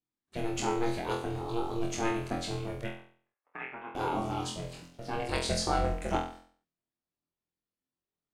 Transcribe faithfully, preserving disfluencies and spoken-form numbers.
Gonna try and make it happen on, on the training pitch, and we've been that all last week. There's only thanks for your time, and good luck.